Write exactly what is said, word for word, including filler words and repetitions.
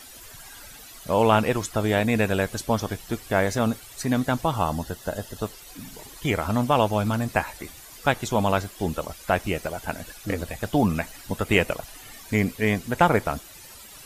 ollaan edustavia ja niin edelleen, että sponsorit tykkää, ja se on siinä mitään pahaa, mutta että, että tot, Kiirahan on valovoimainen tähti. Kaikki suomalaiset tuntevat tai tietävät hänet. Mm. Eivät ehkä tunne, mutta tietävät. Niin, niin me tarvitaan